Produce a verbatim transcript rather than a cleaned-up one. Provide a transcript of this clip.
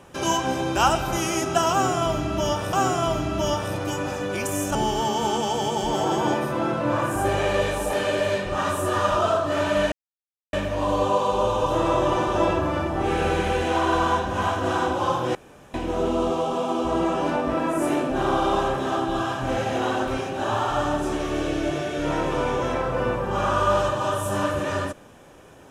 Da vida ao morto e só assim se passa o tempo e a cada momento se torna uma realidade a nossa grande